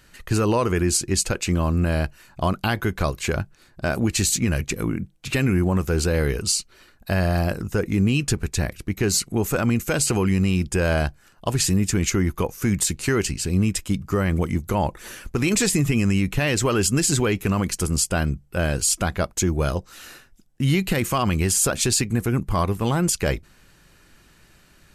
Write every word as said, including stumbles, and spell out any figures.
because a lot of it is is touching on uh, on agriculture, uh, which is, you know, generally one of those areas uh, that you need to protect. Because, well, I mean, first of all, you need uh, obviously you need to ensure you've got food security, so you need to keep growing what you've got. But the interesting thing in the U K as well is, and this is where economics doesn't stand uh, stack up too well, U K farming is such a significant part of the landscape.